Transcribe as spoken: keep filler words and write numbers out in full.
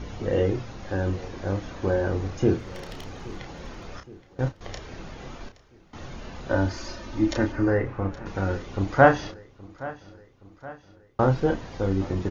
A times L squared over two. Yeah. As you calculate uh, compression, compression, compression, it, so you can just